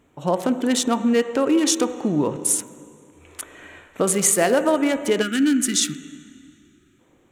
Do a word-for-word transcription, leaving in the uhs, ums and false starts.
Hoffentlich noch nicht, da ist doch kurz. Für sich selber wird jeder sich